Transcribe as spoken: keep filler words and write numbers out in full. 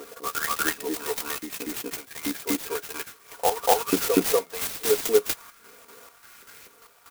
all, all of this is something with, with